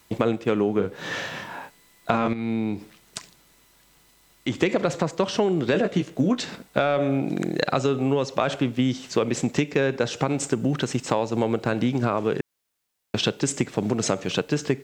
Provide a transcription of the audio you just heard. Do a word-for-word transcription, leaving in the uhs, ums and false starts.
nicht mal ein Theologe. Ähm, ich denke aber, das passt doch schon relativ gut. Ähm, also nur als Beispiel, wie ich so ein bisschen ticke. Das spannendste Buch, das ich zu Hause momentan liegen habe, ist Statistik vom Bundesamt für Statistik.